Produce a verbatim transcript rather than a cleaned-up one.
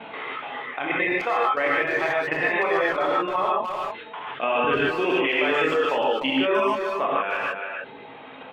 I mean, they suck, right? And at ten twenty-nine bucks as well. Uh, there's this little game I did called Pico.